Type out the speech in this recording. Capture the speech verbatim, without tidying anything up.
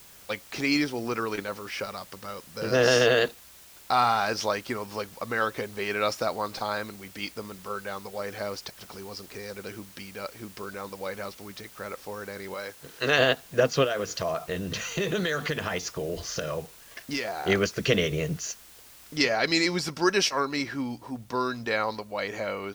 like Canadians will literally never shut up about this. uh, it's like, you know, like America invaded us that one time and we beat them and burned down the White House. Technically, it wasn't Canada who beat up, who burned down the White House, but we take credit for it anyway. That's what I was taught in, in American high school. So yeah, it was the Canadians. Yeah, I mean, it was the British Army who who burned down the White House.